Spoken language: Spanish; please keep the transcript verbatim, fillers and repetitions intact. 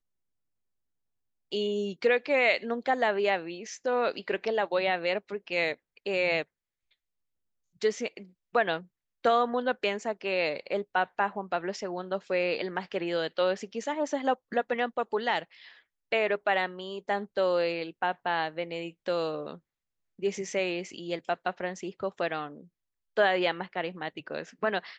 y creo que nunca la había visto y creo que la voy a ver porque eh, yo sí, bueno, todo el mundo piensa que el Papa Juan Pablo segundo fue el más querido de todos y quizás esa es la, la opinión popular, pero para mí tanto el Papa Benedicto dieciséis y el Papa Francisco fueron todavía más carismáticos. Bueno,